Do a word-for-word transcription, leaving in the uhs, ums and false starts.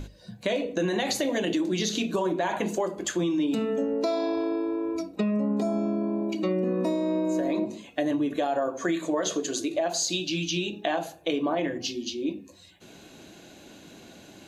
Okay, then the next thing we're going to do, we just keep going back and forth between the thing, and then we've got our pre-chorus, which was the F, C, G, G, F, A minor, G, G.